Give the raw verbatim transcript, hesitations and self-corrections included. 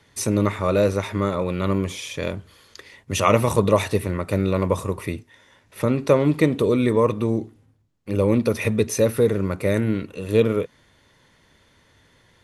بحس ان انا حواليا زحمه، او ان انا مش مش عارف اخد راحتي في المكان اللي انا بخرج فيه. فانت ممكن تقولي برضو، لو انت تحب تسافر مكان غير